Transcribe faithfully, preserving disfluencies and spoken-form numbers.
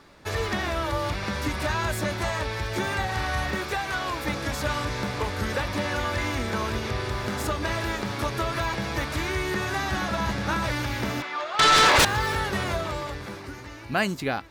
毎日が